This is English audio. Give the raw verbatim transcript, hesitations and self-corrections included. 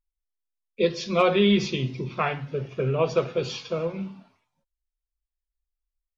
It's not easy to find the philosopher's stone.